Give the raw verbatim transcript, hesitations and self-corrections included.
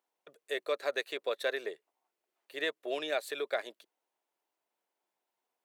ଏକଥା ଦେଖି ପଚାରିଲେ, କିରେ ପୁଣି ଆସିଲୁ କାହିଁକି?